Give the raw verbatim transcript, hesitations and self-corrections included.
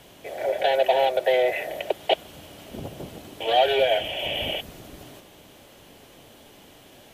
We're standing behind the bush. Roger that.